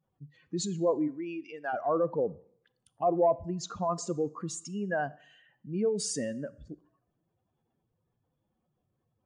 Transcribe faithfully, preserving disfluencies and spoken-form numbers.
This is what we read in that article. Ottawa Police Constable Christina Nielsen